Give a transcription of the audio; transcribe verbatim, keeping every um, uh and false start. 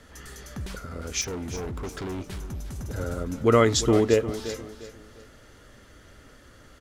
uh, show you very quickly. Um, when I installed it,